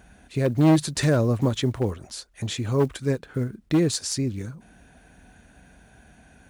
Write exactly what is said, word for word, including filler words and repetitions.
She had news to tell of much importance, and she hoped that her dear Cecilia